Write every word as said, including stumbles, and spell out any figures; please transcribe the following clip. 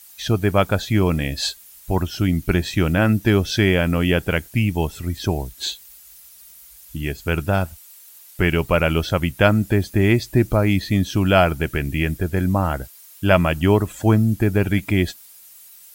hizo de vacaciones por su impresionante océano y atractivos resorts. Y es verdad, pero para los habitantes de este país insular dependiente del mar, la mayor fuente de riqueza